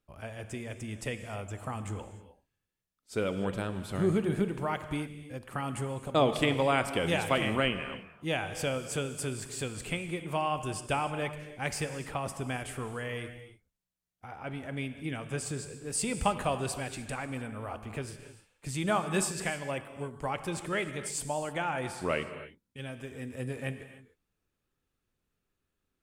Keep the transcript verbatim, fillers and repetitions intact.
at the at the take uh, the Crown Jewel. Say that one more time. I'm sorry. Who, who, did, who did Brock beat at Crown Jewel? A couple oh, Cain Velasquez. Yeah, He's fighting Cain. Ray now. Yeah. So so so so does Cain get involved? Does Dominic accidentally cost the match for Ray? I, I mean I mean you know this is C M Punk called this match a diamond in the rough because because you know this is kind of like where Brock does great against smaller guys. Right. You know and and and.